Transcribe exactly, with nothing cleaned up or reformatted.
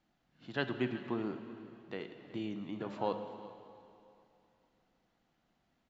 He try to blame people that they in the fault